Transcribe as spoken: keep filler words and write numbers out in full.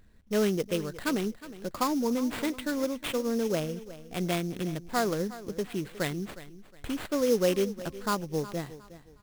Knowing that they were coming, the calm woman sent her little children away, and then, in the parlor, with a few friends, peacefully awaited a probable death.